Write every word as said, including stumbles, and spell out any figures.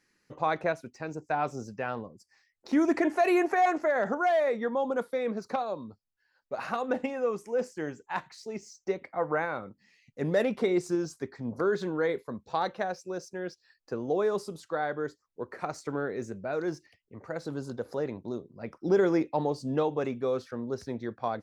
podcast with tens of thousands of downloads. Cue the confetti and fanfare. Hooray, your moment of fame has come. But how many of those listeners actually stick around? In many cases, the conversion rate from podcast listeners to loyal subscribers or customer is about as impressive as a deflating balloon. Like literally almost nobody goes from listening to your podcast